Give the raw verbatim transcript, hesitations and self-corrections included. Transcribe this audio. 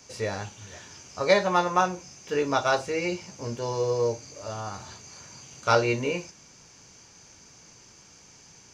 ya. Oke teman-teman, terima kasih untuk uh, kali ini.